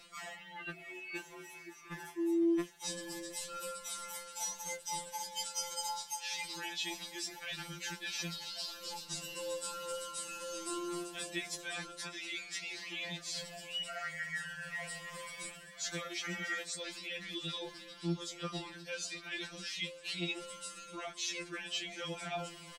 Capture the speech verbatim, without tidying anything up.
Sheep ranching is kind of a tradition that dates back to the eighteen eighties. Scottish immigrants like Andy Little, who was known as the Idaho Sheep King, brought sheep ranching know-how